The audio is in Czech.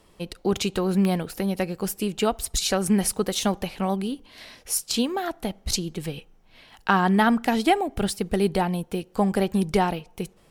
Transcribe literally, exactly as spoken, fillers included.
určitou změnu. Stejně tak jako Steve Jobs přišel s neskutečnou technologií. S čím máte přijít vy? A nám každému prostě byly dány ty konkrétní dary, ty